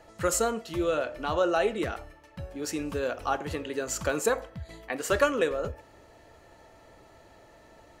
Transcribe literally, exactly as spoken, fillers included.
present your novel idea using the artificial intelligence concept. And the second level,